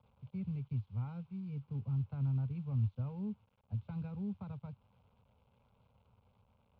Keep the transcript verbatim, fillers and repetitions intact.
Firy ny ankizivavy eto Antananarivo amin'izao, Tsangaroa farafaha